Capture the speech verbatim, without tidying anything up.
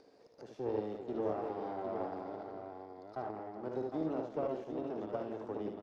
שכאילו המדדים להשפעה ראשונית הם עדיין נכונים.